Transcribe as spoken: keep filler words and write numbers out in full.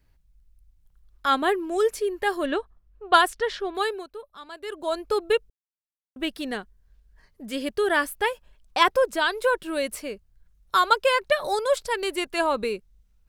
আমার মূল চিন্তা হল বাসটা সময়মতো আমাদের গন্তব্যে পৌঁছবে কিনা। যেহেতু রাস্তায় এত যানজট রয়েছে, আমাকে একটা অনুষ্ঠানে যেতে হবে।